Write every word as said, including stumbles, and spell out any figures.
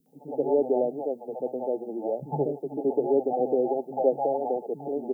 Une période de l'année, comme ça tombe pas bien. C'est une période de montaison du poisson, donc plein de